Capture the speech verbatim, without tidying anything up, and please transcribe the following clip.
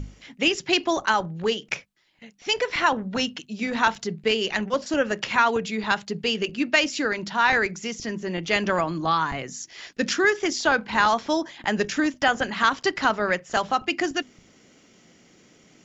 These people are weak. Think of how weak you have to be and what sort of a coward you have to be that you base your entire existence and agenda on lies. The truth is so powerful, and the truth doesn't have to cover itself up because the